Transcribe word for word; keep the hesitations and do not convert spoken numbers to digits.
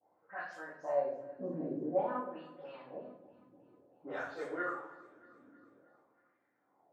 customer and say, okay, now we can. Yeah, so we're